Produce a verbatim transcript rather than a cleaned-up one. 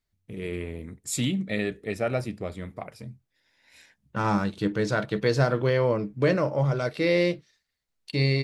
Eh, sí, eh, esa es la situación, parce. Ay, qué pesar, qué pesar, huevón. Bueno, ojalá que,